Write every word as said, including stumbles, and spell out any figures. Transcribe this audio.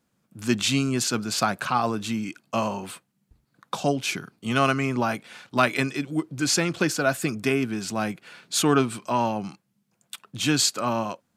the genius of the psychology of culture. You know what I mean? Like, like, and it, the same place that I think Dave is, like, sort of um, just uh,